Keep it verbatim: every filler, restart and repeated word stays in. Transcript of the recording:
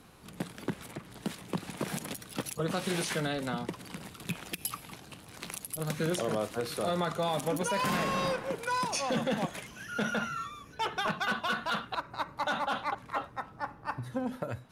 What if I threw this grenade now? What if I threw this grenade? This oh my god, what was that grenade? No! Oh, fuck.